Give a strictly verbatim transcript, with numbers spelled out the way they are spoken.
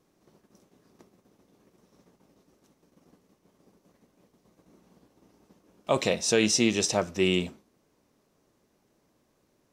Okay, so you see you just have the